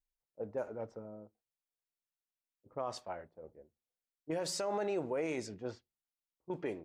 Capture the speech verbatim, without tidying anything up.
A de that's a, a Crossfire token. You have so many ways of just pooping